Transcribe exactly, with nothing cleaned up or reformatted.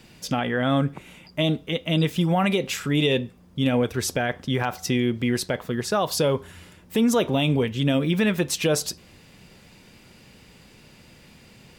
It's not your own. And and if you want to get treated, you know, with respect, you have to be respectful yourself. So things like language, you know, even if it's just